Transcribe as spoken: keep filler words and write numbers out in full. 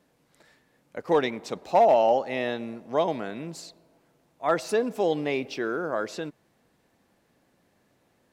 According to Paul in Romans, our sinful nature, our sin